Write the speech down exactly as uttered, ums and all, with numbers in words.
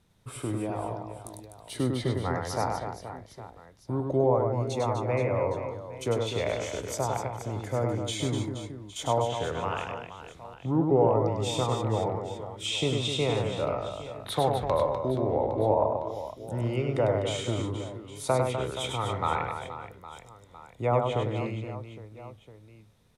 需要出去买菜。如果你家没有这些食材，你可以去超市买。如果你想用新鲜的葱和胡萝卜，你应该去菜市场买。要求你